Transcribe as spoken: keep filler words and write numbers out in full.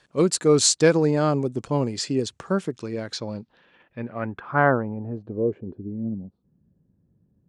Oates goes steadily on with the ponies. He is perfectly excellent and untiring in his devotion to the animals.